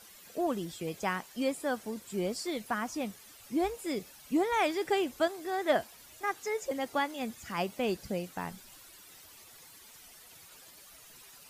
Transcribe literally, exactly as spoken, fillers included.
物理学家约瑟夫爵士发现，原子原来也是可以分割的，那之前的观念才被推翻。